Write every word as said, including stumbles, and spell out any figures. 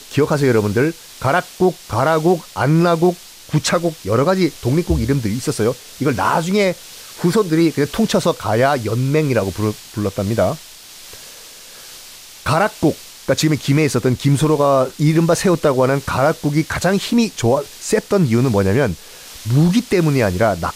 기억하세요 여러분들. 가락국, 가라국, 안나국, 구차국 여러가지 독립국 이름들이 있었어요. 이걸 나중에 후손들이 그냥 통쳐서 가야 연맹이라고 불렀답니다. 가락국, 그러니까 지금 김해에 있었던 김소로가 이른바 세웠다고 하는 가락국이 가장 힘이 좋아 셌던 이유는 뭐냐면 무기 때문이 아니라